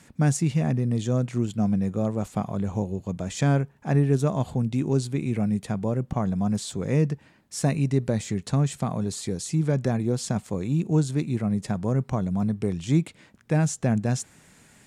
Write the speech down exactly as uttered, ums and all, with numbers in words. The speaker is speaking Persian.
مسیح علی نژاد روزنامه‌نگار و فعال حقوق بشر، علیرضا آخوندی عضو ایرانی تبار پارلمان سوئد، سعید بشیرتاش فعال سیاسی و دریا صفایی عضو ایرانی تبار پارلمان بلژیک دست در دست